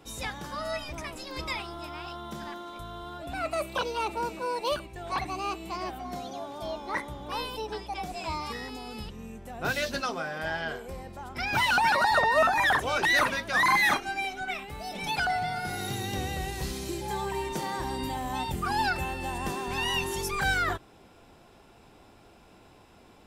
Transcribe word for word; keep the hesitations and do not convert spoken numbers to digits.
じゃあこういう感じに置いたらいいんじゃない？まあ確かにな、ここであれだな、チャンスをよけば完成できたところだ。何やってんだお前。おい、全部できた。ごめんごめん、いけた。